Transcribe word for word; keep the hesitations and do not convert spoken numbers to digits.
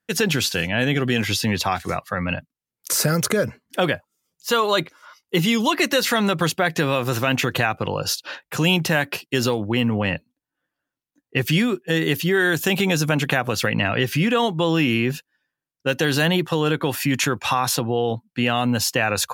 it's interesting. I think it'll be interesting to talk about for a minute. Sounds good. Okay. So like, if you look at this from the perspective of a venture capitalist, clean tech is a win-win. If you, if you're thinking as a venture capitalist right now, if you don't believe that there's any political future possible beyond the status